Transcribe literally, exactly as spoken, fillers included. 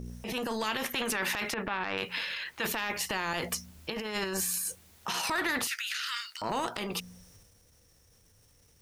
I think a lot of things are affected by the fact that it is harder to be humble and